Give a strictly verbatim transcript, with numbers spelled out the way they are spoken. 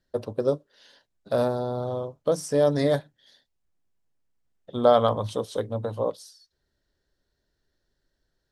وكده. آه بس يعني ايه. لا لا، ما تشوفش أجنبي خالص.